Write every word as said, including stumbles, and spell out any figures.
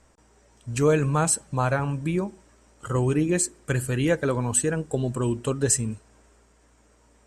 Joel Mas Marambio Rodríguez prefería que lo conocieran como productor de cine.